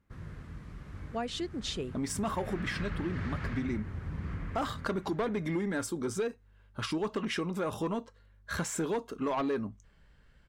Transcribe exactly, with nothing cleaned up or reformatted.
Why shouldn't she? המסמך ערוך בשני טורים מקבילים. אך כמקובל בגילויים מהסוג הזה, השורות הראשונות והאחרונות חסרות לא עלינו.